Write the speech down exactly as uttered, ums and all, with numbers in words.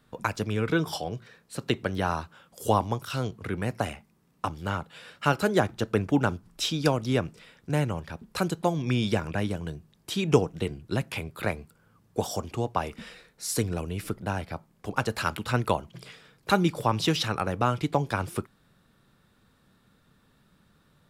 อาจจะมีเรื่องของสติปัญญาความมั่งคั่งหรือแม้แต่อำนาจหากท่านอยากจะเป็นผู้นำที่ยอดเยี่ยมแน่นอนครับท่านจะต้องมีอย่างใดอย่างหนึ่งที่โดดเด่นและแข็งแกร่งกว่าคนทั่วไปสิ่งเหล่านี้ฝึกได้ครับผมอาจจะถามทุกท่านก่อนท่านมีความเชี่ยวชาญอะไรบ้างที่ต้องการฝึก